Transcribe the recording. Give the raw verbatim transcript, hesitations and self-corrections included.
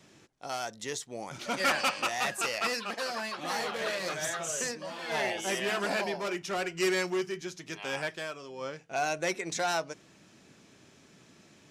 Uh, just one. Yeah, that's it. His bill ain't very big. Have you ever had anybody try to get in with you just to get the heck out of the way? Uh, they can try, but